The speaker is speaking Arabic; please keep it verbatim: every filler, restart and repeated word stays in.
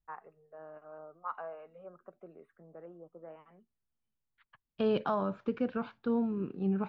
ال- مع- اللي هي مكتبة الإسكندرية كده يعني. ايه اه افتكر رحتهم يعني